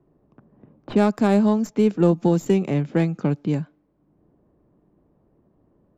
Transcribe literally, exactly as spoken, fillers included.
Chia Kiah Hong Steve Lau Poo Seng and Frank Cloutier